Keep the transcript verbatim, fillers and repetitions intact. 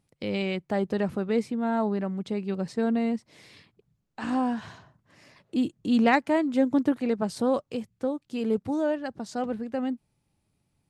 Eh, esta historia fue pésima, hubieron muchas equivocaciones. Ah, y, y Lacan, yo encuentro que le pasó esto, que le pudo haber pasado perfectamente